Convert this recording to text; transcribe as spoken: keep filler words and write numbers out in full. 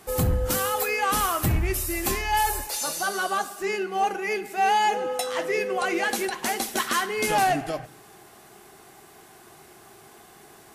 قوي اه من السنين بصلى بص المر الفين عايزين وياك نحس حنين.